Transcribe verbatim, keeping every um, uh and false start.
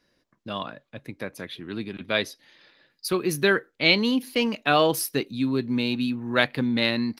No, I, I think that's actually really good advice. So is there anything else that you would maybe recommend